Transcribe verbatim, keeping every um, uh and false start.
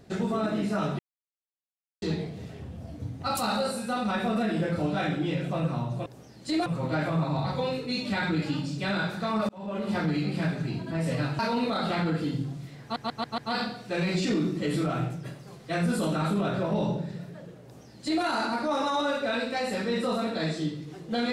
全部放在地上。啊，把这十张牌放在你的口袋里面，放好，放，先放口袋放好好。啊，讲你徛过去，一件啊，刚好宝宝你徛过去，你徛过去，歹势啊。啊，讲你嘛徛过去，啊啊啊啊，两个手摕出来，两只手拿出来就好。即摆阿公阿妈我甲你解释要做啥物代志。